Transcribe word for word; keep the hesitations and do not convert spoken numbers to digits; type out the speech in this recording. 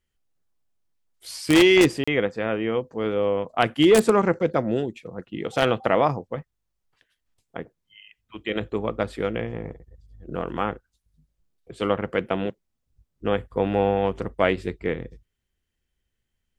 Sí, sí, gracias a Dios puedo. Aquí eso lo respetan mucho, aquí, o sea, en los trabajos, pues. Aquí tú tienes tus vacaciones normal, eso lo respetan mucho. No es como otros países que,